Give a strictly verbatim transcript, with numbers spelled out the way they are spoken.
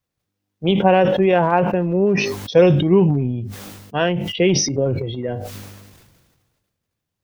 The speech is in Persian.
میپرد توی حرف موش. چرا دروغ میگی؟ من کی سیگار کشیدم؟